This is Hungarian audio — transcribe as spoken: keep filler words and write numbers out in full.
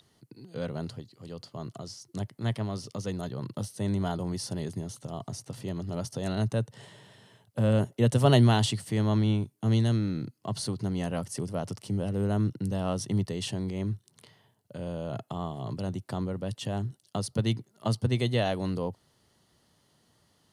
örvend, hogy, hogy ott van. Az, ne, nekem az, az egy nagyon... Azt én imádom visszanézni azt a, azt a filmet, meg azt a jelenetet. Uh, illetve van egy másik film, ami, ami nem abszolút nem ilyen reakciót váltott ki belőlem, de az Imitation Game uh, a Benedict Cumberbatch-el, az pedig, az pedig egy elgondolkodó